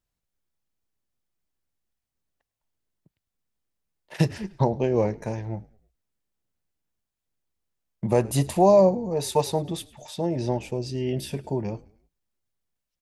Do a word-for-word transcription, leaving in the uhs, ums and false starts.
En vrai, ouais, carrément. Bah, dis-toi, ouais, soixante-douze pour cent, ils ont choisi une seule couleur.